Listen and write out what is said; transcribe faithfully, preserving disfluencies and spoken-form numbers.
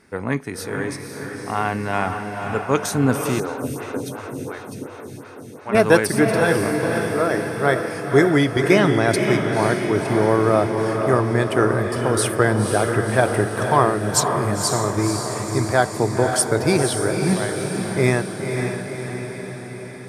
a lengthy series on uh, the books in the field. One yeah, that's a good title. Right, right. We, we began last week, Mark, with your uh, your mentor and close friend, Doctor Patrick Carnes, and some of the impactful books that he has written. And, and